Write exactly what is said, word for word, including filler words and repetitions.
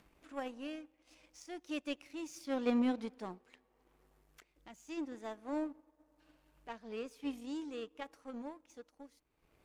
déployer ce qui est écrit sur les murs du temple. Ainsi, nous avons parlé, suivi les quatre mots qui se trouvent